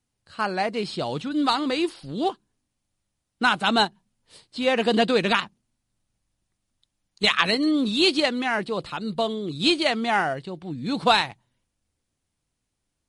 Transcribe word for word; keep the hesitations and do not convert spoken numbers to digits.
看来这小君王没服，那咱们接着跟他对着干。俩人一见面就谈崩，一见面就不愉快。